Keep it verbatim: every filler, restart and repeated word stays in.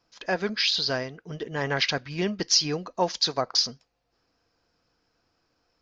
erwünscht zu sein und in einer stabilen Beziehung aufzuwachsen.